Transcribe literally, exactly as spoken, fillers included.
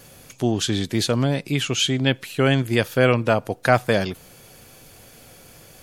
που συζητήσαμε ίσως είναι πιο ενδιαφέροντα από κάθε άλλη.